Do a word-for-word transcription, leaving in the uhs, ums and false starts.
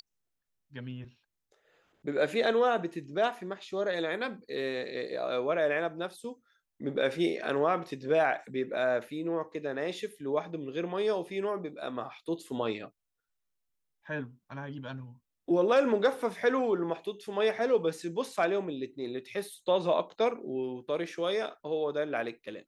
جميل. بيبقى في انواع بتتباع في محشي ورق العنب. آه، آه، ورق العنب نفسه بيبقى في انواع بتتباع، بيبقى في نوع كده ناشف لوحده من غير ميه، وفي نوع بيبقى محطوط في ميه. حلو، انا هجيب انهو. والله المجفف حلو واللي محطوط في ميه حلو، بس بص عليهم الاتنين، اللي تحسه طازه اكتر وطري شويه هو ده اللي عليه الكلام.